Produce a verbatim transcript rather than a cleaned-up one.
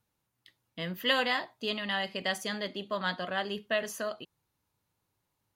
En flora, tiene una vegetación de tipo matorral disperso y